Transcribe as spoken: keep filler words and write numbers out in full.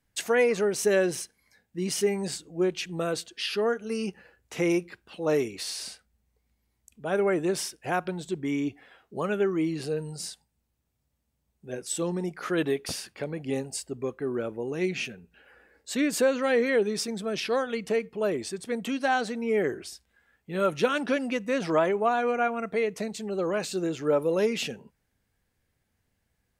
phrase where it says, these things which must shortly take place. By the way, this happens to be one of the reasons that so many critics come against the book of Revelation. See, it says right here, these things must shortly take place. It's been two thousand years. You know, if John couldn't get this right, why would I want to pay attention to the rest of this Revelation?